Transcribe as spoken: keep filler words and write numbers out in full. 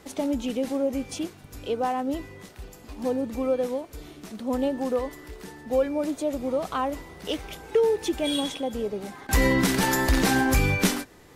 First আমি জিরে গুঁড়ো দিচ্ছি, এবার আমি হলুদ গুঁড়ো দেবো, ধনে গুঁড়ো, গোলমরিচের গুঁড়ো আর একটু চিকেন মশলা দিয়ে দেবো।